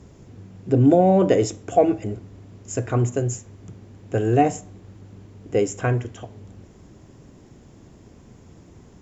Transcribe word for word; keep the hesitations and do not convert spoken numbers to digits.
the more there is pomp and circumstance, the less there is time to talk.